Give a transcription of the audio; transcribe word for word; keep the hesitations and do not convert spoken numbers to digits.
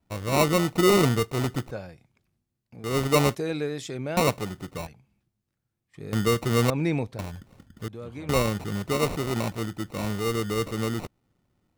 הרע גם כלום בפוליטיקאים. ויש גם את אלה שהם מעל הפוליטיקאים, שהם בעצם מממנים אותם ודואגים להם שהם יותר עשירים מהפוליטיקאים, ואלה בעצם אלה